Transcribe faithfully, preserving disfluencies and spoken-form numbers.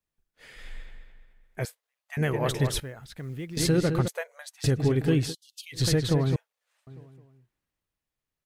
Altså, den er jo den også er lidt svær. Skal man virkelig sidde der konstant, mens de ser Gurli Gris til seks år?